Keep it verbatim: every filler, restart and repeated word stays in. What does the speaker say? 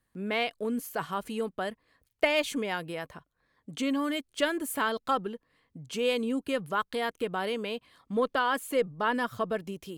میں ان صحافیوں پر طیش میں آ گیا تھا جنہوں نے چند سال قبل جے این یو کے واقعات کے بارے میں متعصبانہ خبر دی تھی۔